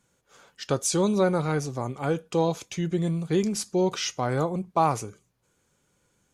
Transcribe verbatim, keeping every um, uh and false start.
Station seiner Reise waren Altdorf, Tübingen, Regensburg, Speyer und Basel.